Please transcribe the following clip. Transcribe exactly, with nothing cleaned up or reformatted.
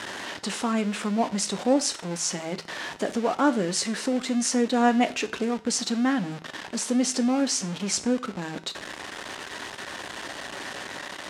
to find from what Mister Horsfall said that there were others who thought in so diametrically opposite a manner as the Mister Morrison he spoke about.